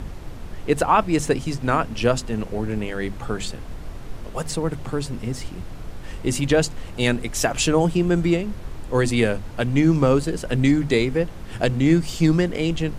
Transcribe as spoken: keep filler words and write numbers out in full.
It's obvious that he's not just an ordinary person. But what sort of person is he? Is he just an exceptional human being? Or is he a, a new Moses, a new David, a new human agent